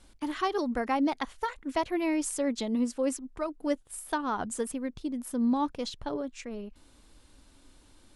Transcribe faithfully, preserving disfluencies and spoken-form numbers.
At Heidelberg, I met a fat veterinary surgeon whose voice broke with sobs as he repeated some mawkish poetry.